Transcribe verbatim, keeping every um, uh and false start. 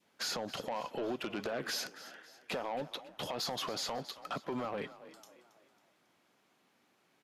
cent trois route de Dax, quarante, trois cent soixante à Pomarez.